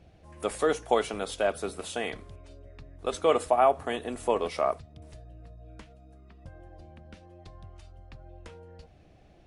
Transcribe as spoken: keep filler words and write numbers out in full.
The first portion of steps is the same. Let's go to File, Print in Photoshop.